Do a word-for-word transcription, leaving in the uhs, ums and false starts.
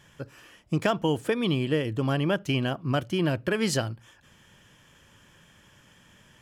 In campo femminile domani mattina Martina Trevisan